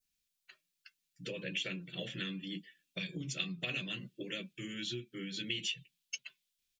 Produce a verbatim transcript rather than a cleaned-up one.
Dort entstanden Aufnahmen wie »Bei uns am Ballermann« oder »Böse, böse Mädchen«.